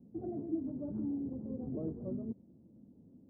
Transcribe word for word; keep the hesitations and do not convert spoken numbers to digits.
Talaga nabubuhat ng motor. Bike pa lang.